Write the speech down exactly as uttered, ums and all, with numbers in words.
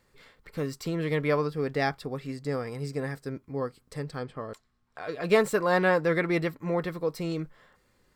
because teams are going to be able to adapt to what he's doing, and he's going to have to work ten times harder. Against Atlanta, they're going to be a diff- more difficult team.